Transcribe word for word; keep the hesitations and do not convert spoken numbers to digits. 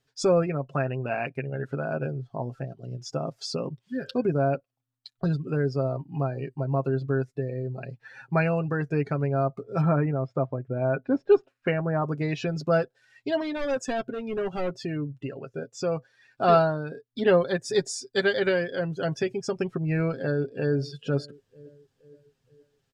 So, you know, planning that, getting ready for that, and all the family and stuff. So yeah. it'll be that. There's, there's uh, my my mother's birthday, my my own birthday coming up, uh, you know, stuff like that. Just just family obligations, but you know, when you know that's happening, you know how to deal with it. So, uh, yeah. you know, it's it's it, it, it, I'm I'm taking something from you as, as just